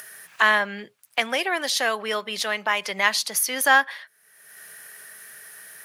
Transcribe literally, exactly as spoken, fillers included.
Um, and later in the show, we'll be joined by Dinesh D'Souza,